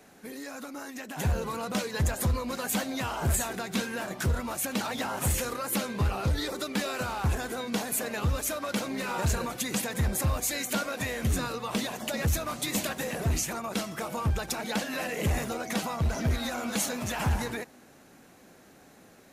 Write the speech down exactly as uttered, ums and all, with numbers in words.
Biliyordum önceden. Gel bana böylece sonumu da sen yaz. Mezarda güller kırmasın ayaz. Hatırlasın bana ölüyordum bir ara. Aradım ben seni ulaşamadım ya. Yaşamak istedim savaşı istemedim. Güzel vahyatta yaşamak istedim. Yaşamadım kafamdaki hayalleri. Yine dolu kafamda milyon düşünce. Her gibi